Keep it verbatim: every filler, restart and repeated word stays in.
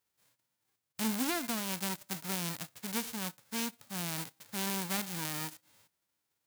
And we are going against the grain of traditional pre-planned training regimens